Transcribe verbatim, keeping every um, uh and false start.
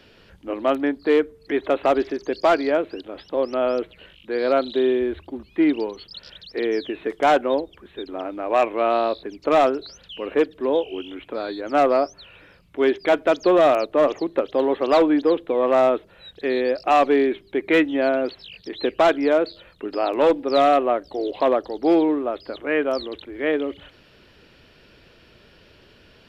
Normalmente estas aves esteparias, en las zonas de grandes cultivos eh, de secano, pues en la Navarra central, por ejemplo, o en nuestra llanada, pues cantan toda, todas juntas, todos los aláudidos, todas las eh, aves pequeñas esteparias, pues la alondra, la cojada común, las terreras, los trigueros.